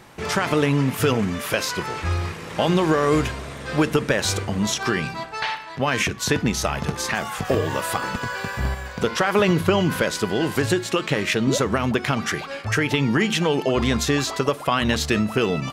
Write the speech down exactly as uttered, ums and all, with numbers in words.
Travelling Film Festival. On the road with the best on screen. Why should Sydneysiders have all the fun? The Travelling Film Festival visits locations around the country, treating regional audiences to the finest in film.